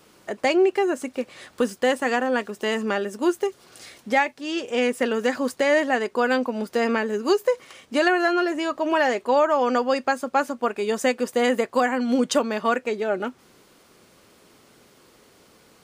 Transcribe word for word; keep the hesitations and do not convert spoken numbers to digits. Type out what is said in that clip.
técnicas, así que pues ustedes agarran la que a ustedes más les guste. Ya aquí eh, se los dejo a ustedes, la decoran como a ustedes más les guste. Yo la verdad no les digo cómo la decoro o no voy paso a paso porque yo sé que ustedes decoran mucho mejor que yo, ¿no?